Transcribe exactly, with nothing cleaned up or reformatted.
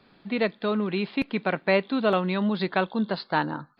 Director honorífic i perpetu de la Unió Musical Contestana.